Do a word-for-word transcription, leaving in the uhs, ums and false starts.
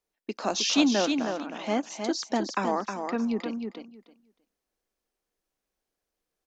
because, because she no longer has to spend hours commuting.